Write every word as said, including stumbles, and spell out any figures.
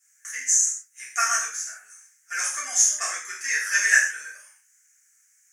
et paradoxal. Alors commençons par le côté révélateur.